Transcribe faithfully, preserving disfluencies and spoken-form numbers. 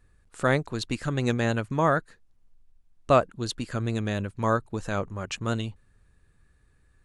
Frank was becoming a man of mark, but was becoming a man of mark without much money.